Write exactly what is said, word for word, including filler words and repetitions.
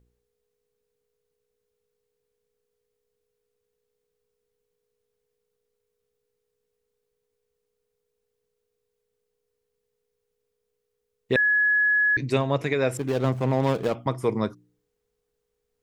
Canıma tak ederse bir yerden sonra onu yapmak zorunda